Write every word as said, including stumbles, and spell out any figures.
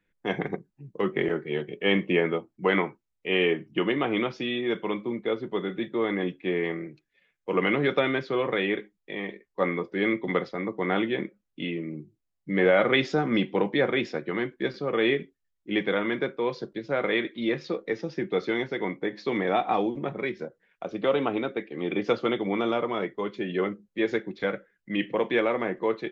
Ok, ok, ok, entiendo. Bueno, eh, yo me imagino así de pronto un caso hipotético en el que, mm, por lo menos yo también me suelo reír eh, cuando estoy en- conversando con alguien y mm, me da risa mi propia risa. Yo me empiezo a reír y literalmente todo se empieza a reír y eso, esa situación, ese contexto me da aún más risa. Así que ahora imagínate que mi risa suene como una alarma de coche y yo empiece a escuchar mi propia alarma de coche